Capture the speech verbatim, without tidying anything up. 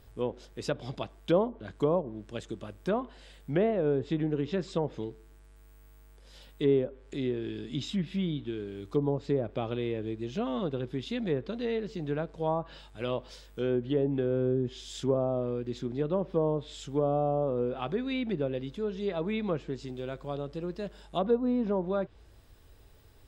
Bon, et ça ne prend pas de temps, d'accord, ou presque pas de temps, mais euh, c'est d'une richesse sans fond. Et, et euh, il suffit de commencer à parler avec des gens, de réfléchir, mais attendez, le signe de la croix. Alors, euh, viennent euh, soit des souvenirs d'enfance, soit... Euh, ah ben oui, mais dans la liturgie, ah oui, moi je fais le signe de la croix dans tel ou tel. Ah ben oui, j'en vois...